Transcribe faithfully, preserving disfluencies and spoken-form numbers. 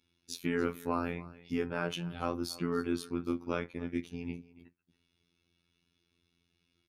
his fear of flying, he imagined how the stewardess would look like in a bikini.